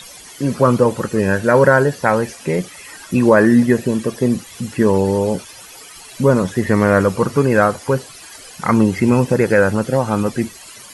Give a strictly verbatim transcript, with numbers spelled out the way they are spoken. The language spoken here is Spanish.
En cuanto a oportunidades laborales, sabes que igual yo siento que yo, bueno, si se me da la oportunidad, pues a mí sí me gustaría quedarme trabajando tipo